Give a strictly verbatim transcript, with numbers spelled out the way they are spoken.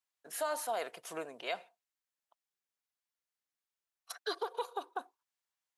스와스와 이렇게 부르는 게요?